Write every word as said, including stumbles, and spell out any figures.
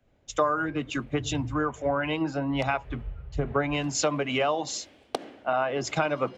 starter that you're pitching three or four innings and you have to, to bring in somebody else uh, is kind of a